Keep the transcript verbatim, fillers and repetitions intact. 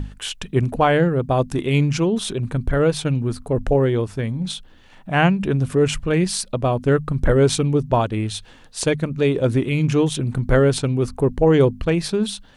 inquire about the angels in comparison with corporeal things, and, in the first place, about their comparison with bodies, secondly, of the angels in comparison with corporeal places,